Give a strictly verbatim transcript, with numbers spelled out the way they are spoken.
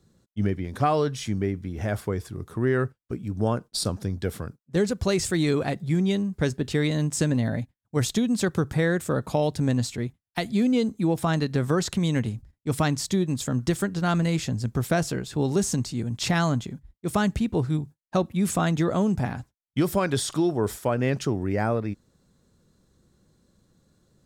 You may be in college, you may be halfway through a career, but you want something different. There's a place for you at Union Presbyterian Seminary, where students are prepared for a call to ministry. At Union, you will find a diverse community. You'll find students from different denominations and professors who will listen to you and challenge you. You'll find people who help you find your own path. You'll find a school where financial reality